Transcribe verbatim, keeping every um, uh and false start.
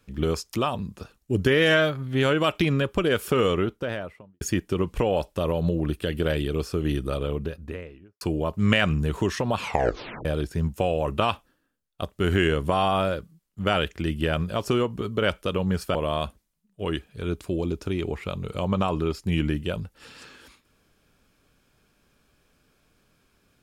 glöst land. Och det, vi har ju varit inne på det förut, det här som vi sitter och pratar om olika grejer och så vidare. Och det, det är ju så att människor som har är i sin vardag att behöva verkligen, alltså jag berättade om min svara, oj, är det två eller tre år sedan nu? Ja, men alldeles nyligen.